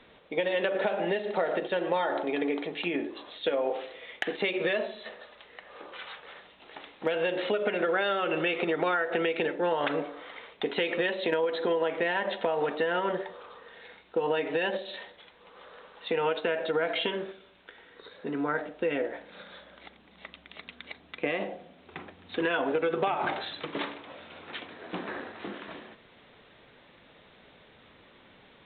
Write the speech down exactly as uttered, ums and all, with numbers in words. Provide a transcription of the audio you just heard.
you're going to end up cutting this part that's unmarked, and you're going to get confused. So you take this, rather than flipping it around and making your mark and making it wrong, you take this, you know it's going like that, follow it down, go like this, so you know it's that direction, then you mark it there. Okay? So now we go to the box.